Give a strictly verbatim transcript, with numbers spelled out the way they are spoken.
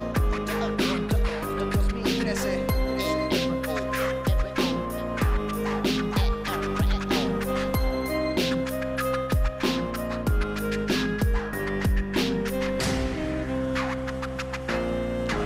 dos mil trece.